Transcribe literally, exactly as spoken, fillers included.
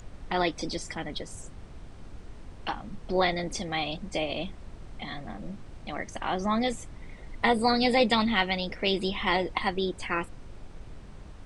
I like to just kind of just um, blend into my day, and um, it works out. As long as, as long as I don't have any crazy he heavy tasks